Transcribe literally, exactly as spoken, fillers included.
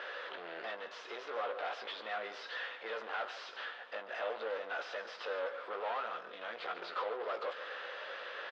And it's, he's the rite of passage because now he's he doesn't have an elder in that sense to rely on. You know, he can't just call like God.